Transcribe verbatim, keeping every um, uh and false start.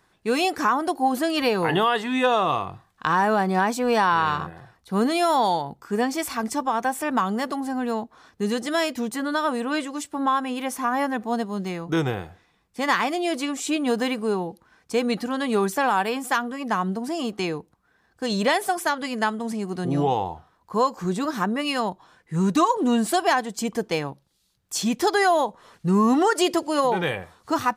여긴 강원도 고성이래요. 안녕하시우야. 아유, 안녕하시우야. 네. 저는요, 그 당시 상처받았을 막내 동생을요, 늦었지만 이 둘째 누나가 위로해주고 싶은 마음에 이래 사연을 보내본대요. 네네. 제 나이는요, 지금 쉰여덟이고요. 제 밑으로는 열 살 아래인 쌍둥이 남동생이 있대요. 그 이란성 쌍둥이 남동생이거든요. 우와. 그, 그중 한 명이요, 유독 눈썹이 아주 짙었대요. 짙어도요, 너무 짙었고요. 네네. 그 하필